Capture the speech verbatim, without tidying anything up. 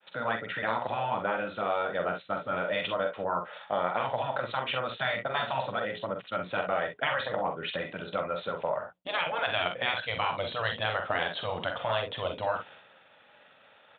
like we treat alcohol, and that is, uh, you know, that's that's the age limit for uh, alcohol consumption in the state, but that's also the age limit that's been set by every single other state that has done this so far. You know, I wanted to ask you about Missouri Democrats who declined to endorse